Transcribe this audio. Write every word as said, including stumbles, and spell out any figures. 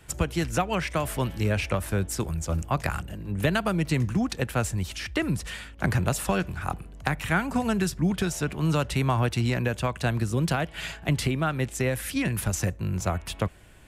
transportiert Sauerstoff und Nährstoffe zu unseren Organen. Wenn aber mit dem Blut etwas nicht stimmt, dann kann das Folgen haben. Erkrankungen des Blutes sind unser Thema heute hier in der Talktime Gesundheit. Ein Thema mit sehr vielen Facetten, sagt Doktor